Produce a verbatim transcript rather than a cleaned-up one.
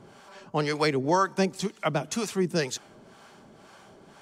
on your way to work. Think th- about two or three things.